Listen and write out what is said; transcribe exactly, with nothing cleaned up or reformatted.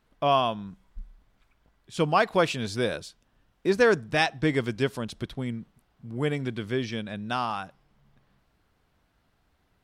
Um, so my question is this. Is there that big of a difference between winning the division and not?